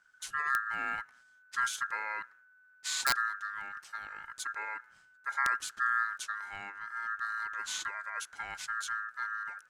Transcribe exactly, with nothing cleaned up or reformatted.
It's not a bug. Just a bug. It's a bug. The high experience and love and the sun has passions and